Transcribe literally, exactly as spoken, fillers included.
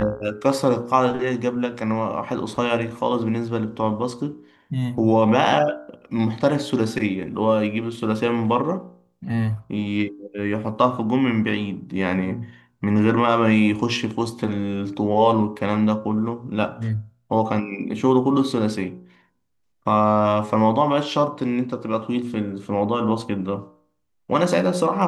كسر القاعدة ديت، جاب لك كان واحد قصير خالص بالنسبة لبتوع الباسكت. امم. هو بقى محترف ثلاثية، اللي هو يجيب الثلاثية من بره، امم. ي- يحطها في الجون من بعيد يعني، من غير ما ما يخش في وسط الطوال والكلام ده كله، لا. امم. هو كان شغله كله الثلاثية. ف... فالموضوع مبقاش شرط إن أنت تبقى طويل في في موضوع الباسكت ده. وأنا ساعتها الصراحة